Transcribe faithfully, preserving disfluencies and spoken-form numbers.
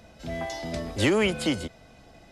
じゅういちじ